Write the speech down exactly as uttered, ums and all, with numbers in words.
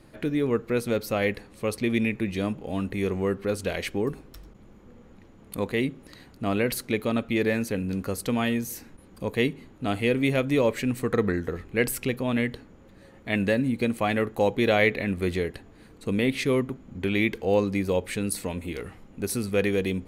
To the WordPress website, firstly we need to jump onto your WordPress dashboard. Okay, now let's click on appearance and then customize. Okay, now here we have the option footer builder. Let's click on it, and then you can find out copyright and widget. So make sure to delete all these options from here. This is very very important.